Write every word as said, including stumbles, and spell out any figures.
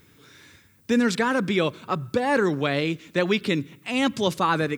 then there's got to be a, a better way that we can amplify that